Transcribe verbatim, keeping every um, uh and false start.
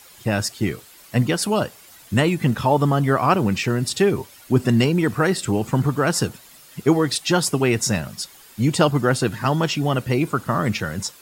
Cast Q. And guess what? Now you can call them on your auto insurance too with the Name Your Price tool from Progressive. It works just the way it sounds. You tell Progressive how much you want to pay for car insurance,